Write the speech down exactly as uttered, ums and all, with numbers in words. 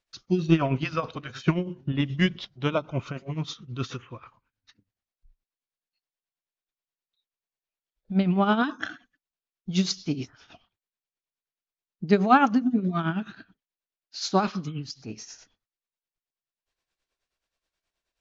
exposer en guise d'introduction les buts de la conférence de ce soir. Mémoire, justice. Devoir de mémoire, soif de justice.